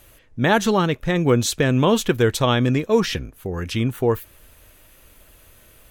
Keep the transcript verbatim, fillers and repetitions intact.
Magellanic penguins spend most of their time in the ocean, foraging for